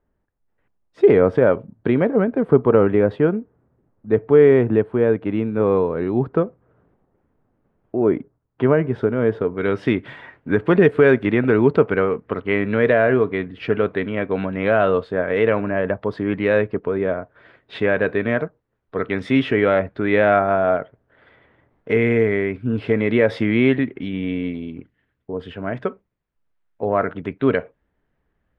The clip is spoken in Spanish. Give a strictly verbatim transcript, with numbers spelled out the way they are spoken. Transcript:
Sí, o sea, primeramente fue por obligación, después le fui adquiriendo el gusto. Uy, qué mal que sonó eso, pero sí. Después le fui adquiriendo el gusto, pero porque no era algo que yo lo tenía como negado, o sea, era una de las posibilidades que podía llegar a tener, porque en sí yo iba a estudiar eh, ingeniería civil y, ¿cómo se llama esto? O arquitectura.